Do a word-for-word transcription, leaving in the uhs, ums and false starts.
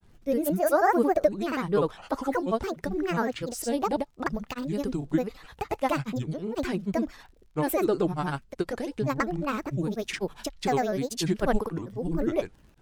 Từ giữa vừa tự nhiên là được và không có thành công nào ở dưới đất bằng một cái liên với tất cả những thành công nó sẽ tự động hòa từ các cách là băng đá của người chủ cho tới chiến thuật của đội ngũ huấn luyện.